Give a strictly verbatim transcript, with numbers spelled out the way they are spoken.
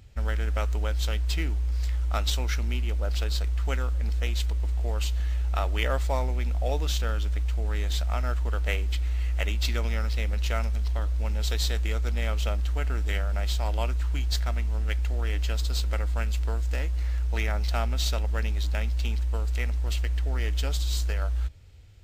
on Reddit about the website too, on social media websites like Twitter and Facebook, of course. Uh, we are following all the stars of Victorious on our Twitter page at H C W Entertainment, Jonathan Clark one. As I said the other day, I was on Twitter there, and I saw a lot of tweets coming from Victoria Justice about her friend's birthday, Leon Thomas, celebrating his nineteenth birthday, and of course Victoria Justice there